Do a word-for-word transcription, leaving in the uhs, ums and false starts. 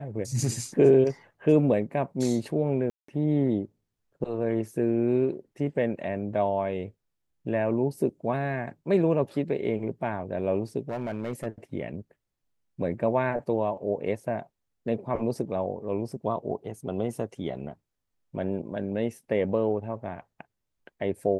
มากเลยคือคือเหมือนกับมีช่วงหนึ่งที่เคยซื้อที่เป็น Android แล้วรู้สึกว่าไม่รู้เราคิดไปเองหรือเปล่าแต่เรารู้สึกว่ามันไม่เสถียรเหมือนกับว่าตัว โอ เอส อะในความรู้สึกเราเรารู้สึกว่า โอ เอส มันไม่เสถียรอะมันมันไม่ stable เท่ากับ iPhone